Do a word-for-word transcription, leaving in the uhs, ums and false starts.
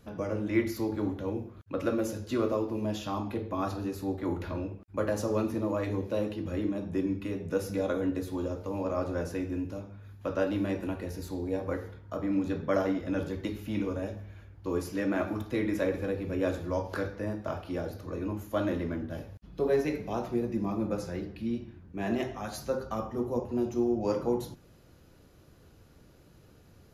बड़ा लेट सो के उठा हूँ, मतलब मैं सच्ची बताऊँ तो मैं शाम के पाँच बजे सो के उठा हूँ। बट ऐसा वंस इन अ वाइल होता है कि भाई मैं दिन के दस ग्यारह घंटे सो जाता हूँ, और आज वैसा ही दिन था। पता नहीं मैं इतना कैसे सो गया, बट अभी मुझे बड़ा ही एनर्जेटिक फील हो रहा है, तो इसलिए मैं उठते ही डिसाइड करा कि भाई आज व्लॉग करते हैं, ताकि आज थोड़ा यू नो फन एलिमेंट आए। तो वैसे एक बात मेरे दिमाग में बस आई कि मैंने आज तक आप लोगों को अपना जो वर्कआउट्स